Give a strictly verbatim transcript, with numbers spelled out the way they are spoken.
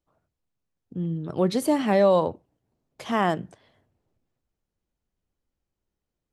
嗯，我之前还有看